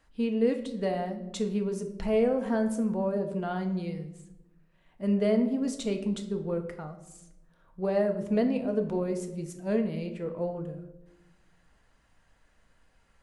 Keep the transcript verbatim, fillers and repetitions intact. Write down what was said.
He lived there till he was a pale, handsome boy of nine years, and then he was taken to the workhouse, where, with many other boys of his own age or older,